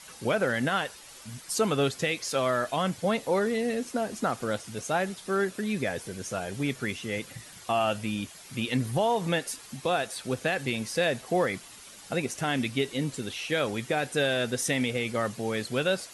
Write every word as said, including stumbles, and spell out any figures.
Whether or not some of those takes are on point, or it's not, it's not for us to decide. It's for, for you guys to decide. We appreciate uh, the the involvement. But with that being said, Corey, I think it's time to get into the show. We've got uh, the Sammy Hagar boys with us.